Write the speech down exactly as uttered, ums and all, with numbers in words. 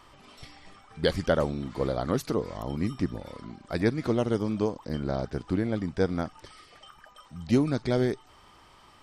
Voy a citar a un colega nuestro, a un íntimo. Ayer Nicolás Redondo, en la tertulia en la linterna, dio una clave